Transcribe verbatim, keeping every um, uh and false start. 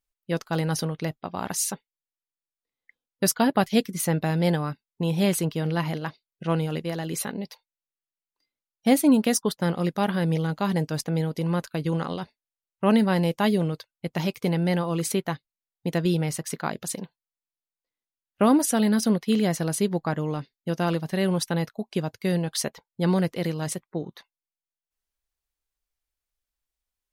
jotka olin asunut Leppävaarassa. Jos kaipaat hektisempää menoa, niin Helsinki on lähellä, Roni oli vielä lisännyt. Helsingin keskustaan oli parhaimmillaan kahdentoista minuutin matka junalla. Roni vain ei tajunnut, että hektinen meno oli sitä, mitä viimeiseksi kaipasin. Roomassa olin asunut hiljaisella sivukadulla, jota olivat reunustaneet kukkivat köynnökset ja monet erilaiset puut.